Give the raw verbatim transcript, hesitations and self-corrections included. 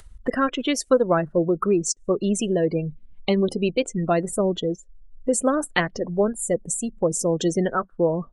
The cartridges for the rifle were greased for easy loading and were to be bitten by the soldiers. This last act at once set the sepoy soldiers in an uproar.